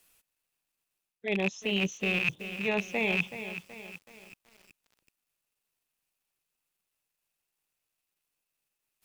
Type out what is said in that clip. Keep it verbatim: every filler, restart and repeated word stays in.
Pero sí, sí, yo sé.